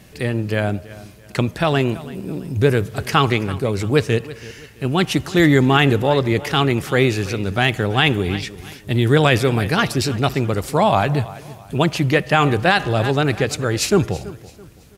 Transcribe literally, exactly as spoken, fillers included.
and uh, compelling bit of accounting that goes with it. And once you clear your mind of all of the accounting phrases in the banker language, and you realize, oh my gosh, this is nothing but a fraud, once you get down to that level, then it gets very simple.